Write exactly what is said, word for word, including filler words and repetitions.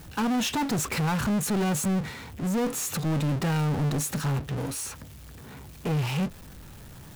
Aber statt es krachen zu lassen, sitzt Rudi da und ist ratlos. Er hätte